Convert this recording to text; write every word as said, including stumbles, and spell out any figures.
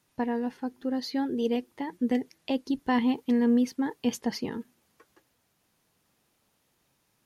para la facturación directa del equipaje en la misma estación.